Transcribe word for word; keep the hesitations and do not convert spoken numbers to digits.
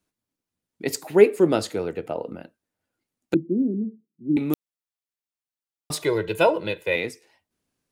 It's great for muscular development. But then we move muscular development phase